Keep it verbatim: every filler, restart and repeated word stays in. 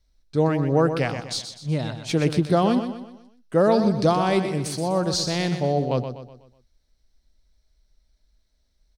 during workouts. Yeah. Should I keep going? Girl who died in Florida sand hole while